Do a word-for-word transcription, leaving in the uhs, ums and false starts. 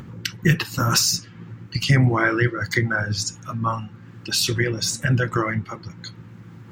It thus became widely recognized among the Surrealists and their growing public.